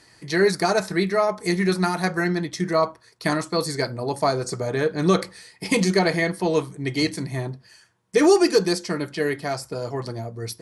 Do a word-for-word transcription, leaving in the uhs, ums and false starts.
Jerry's got a three drop. Andrew does not have very many two drop counter spells. He's got Nullify. That's about it. And look, Andrew's got a handful of negates in hand. They will be good this turn if Jerry casts the Hordeling Outburst.